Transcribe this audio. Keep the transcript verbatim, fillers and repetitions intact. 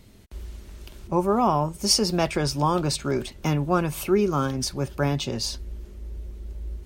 Overall, this is Metra's longest route and one of three lines with branches.